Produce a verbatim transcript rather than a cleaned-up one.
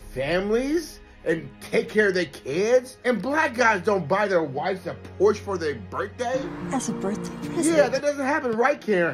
families and take care of their kids. And black guys don't buy their wives a Porsche for their birthday. That's a birthday present. Yeah, that doesn't happen, right, Karen?